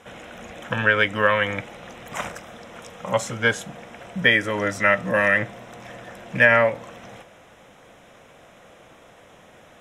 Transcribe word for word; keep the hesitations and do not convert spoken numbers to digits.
from really growing. Also, this basil is not growing. Now,